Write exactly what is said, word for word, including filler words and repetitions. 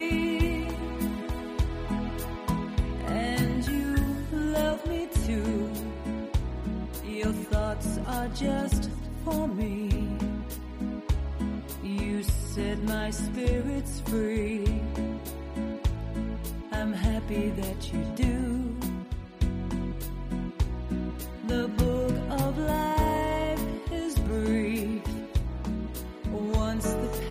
And you love me too. Your thoughts are just for me. You set my spirits free. I'm happy that you do. The book of life is brief. Once the